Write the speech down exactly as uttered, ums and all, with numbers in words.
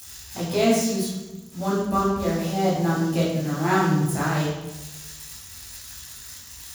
I guess you won't bump your head not getting around inside.